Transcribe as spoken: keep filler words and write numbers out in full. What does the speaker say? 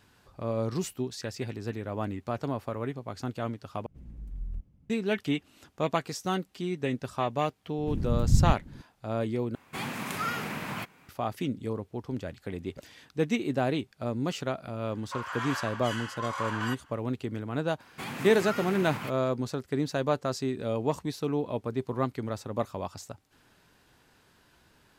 روستو سیاسي هلې ځلې روانې په اتمه فروری په پاکستان کې عام انتخابات دې لړ کې په پاکستان کې د انتخاباتو د سار یو فافین یو رپورټ هم جاری کړی دی د دې ادارې مشره مسرت قدیم صاحبہ موږ سره په نومي خبرونه کې ملمنه ده ډیره زیاته مننه مسرت قدیم صاحبہ تاسو وخت وسلو او په دې پروګرام کې مرا سره برخه واخیسته